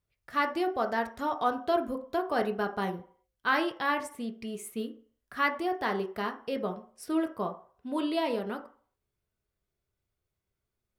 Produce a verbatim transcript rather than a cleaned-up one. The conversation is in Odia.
ଖାଦ୍ୟ ପଦାର୍ଥ ଅନ୍ତର୍ଭୁକ୍ତ କରିବା ପାଇଁ I R C T C ଖାଦ୍ୟ ତାଲିକା ଏବଂ ଶୁଳ୍କ ମୂଲ୍ୟାୟନ